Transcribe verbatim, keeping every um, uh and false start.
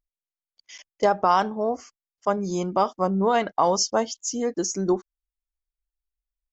Der Bahnhof von Jenbach war nur ein Ausweichziel des Luftlandeinfantierieregiments.